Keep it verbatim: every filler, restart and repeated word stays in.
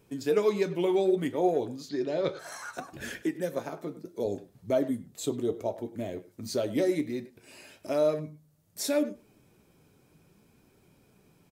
He said, oh, you blew all my horns, you know. It never happened. Well, maybe somebody will pop up now and say, yeah, you did. Um, so...